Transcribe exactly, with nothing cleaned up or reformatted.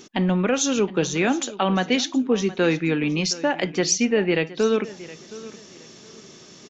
En nombroses ocasions, el mateix compositor i violinista exercí de director d'orquestra.